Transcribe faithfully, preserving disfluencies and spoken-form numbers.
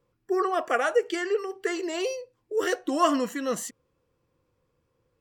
por uma parada que ele não tem nem o retorno financeiro.